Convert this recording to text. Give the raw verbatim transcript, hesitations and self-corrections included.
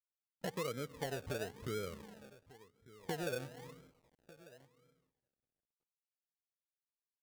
Opera para aparecer.